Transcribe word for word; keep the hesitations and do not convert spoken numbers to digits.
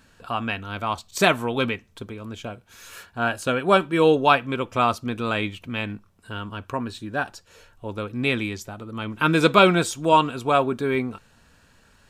are men. I've asked several women to be on the show. Uh, so it won't be all white, middle-class, middle-aged men. Um, I promise you that, although it nearly is that at the moment. And there's a bonus one as well. We're doing